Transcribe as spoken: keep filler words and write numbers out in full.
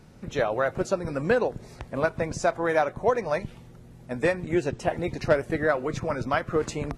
gel, where I put something in the middle and let things separate out accordingly, and then use a technique to try to figure out which one is my protein